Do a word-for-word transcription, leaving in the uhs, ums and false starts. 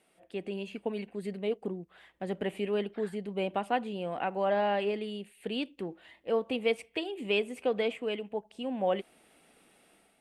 Porque tem gente que come ele cozido meio cru, mas eu prefiro ele cozido bem passadinho. Agora, ele frito, eu tem vezes, tem vezes que eu deixo ele um pouquinho mole.